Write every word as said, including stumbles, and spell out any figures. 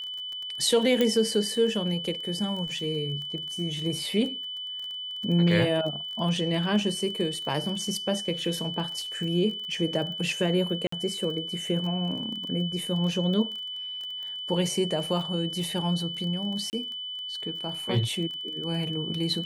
Sur les réseaux sociaux, j'en ai quelques-uns où j'ai des petits, je les suis. Mais Ok. euh, en général, je sais que, par exemple, s'il se passe quelque chose en particulier, je vais d'ab- je vais aller regarder sur les différents, les différents journaux pour essayer d'avoir euh, différentes opinions aussi. Parce que parfois, Oui. tu, ouais, le- les